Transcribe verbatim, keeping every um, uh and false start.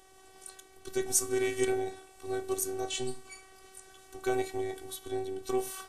Опитахме се да реагираме по най-бързия начин. Поканихме господин Димитров